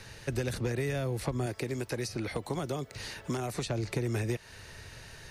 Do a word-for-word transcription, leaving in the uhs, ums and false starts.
الإخبارية وفما كلمة رئيس الحكومة، دونك ما نعرفوش على الكلمة هذه.